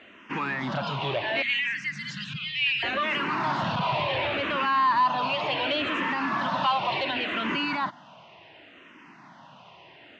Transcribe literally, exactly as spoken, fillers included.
de infraestructura. La pregunta es, esto va a reunirse con ellos, están preocupados por temas de frontera.